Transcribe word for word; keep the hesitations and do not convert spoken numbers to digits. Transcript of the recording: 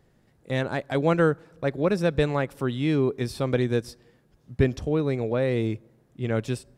And I, I wonder, like, what has that been like for you as somebody that's been toiling away, you know, just